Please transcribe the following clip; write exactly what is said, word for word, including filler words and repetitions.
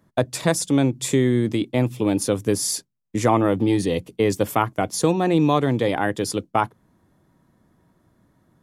a testament to the influence of this genre of music is the fact that so many modern-day artists look back